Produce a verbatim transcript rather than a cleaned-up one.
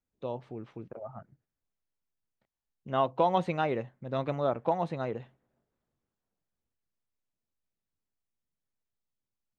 Todo full, full trabajando. No, con o sin aire. Me tengo que mudar. Con o sin aire.